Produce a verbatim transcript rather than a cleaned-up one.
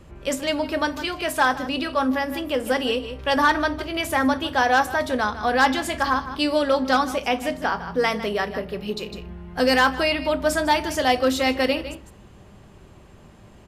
इसलिए मुख्यमंत्रियों के साथ वीडियो कॉन्फ्रेंसिंग के जरिए प्रधानमंत्री ने सहमति का रास्ता चुना और राज्यों से कहा कि वो लॉकडाउन से एग्जिट का प्लान तैयार करके भेजे। अगर आपको ये रिपोर्ट पसंद आई तो इसे लाइक और शेयर करें।